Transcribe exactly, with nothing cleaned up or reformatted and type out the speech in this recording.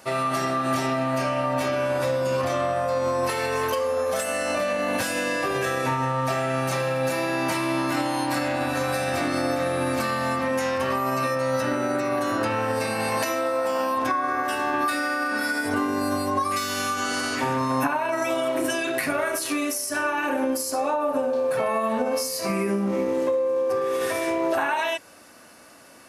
Saw the Colosseum.